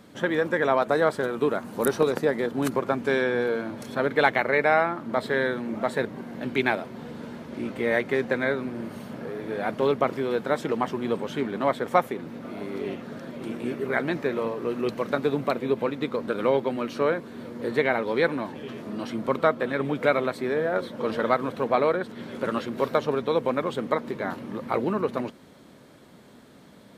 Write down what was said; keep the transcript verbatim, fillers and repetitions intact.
Es evidente que la batalla va a ser dura, por eso decía que es muy importante saber que la carrera va a ser, va a ser empinada y que hay que tener eh, a todo el partido detrás y lo más unido posible. No va a ser fácil y, y, y realmente lo, lo, lo importante de un partido político, desde luego como el P S O E, es llegar al gobierno. Nos importa tener muy claras las ideas, conservar nuestros valores, pero nos importa sobre todo ponerlos en práctica. Algunos lo estamos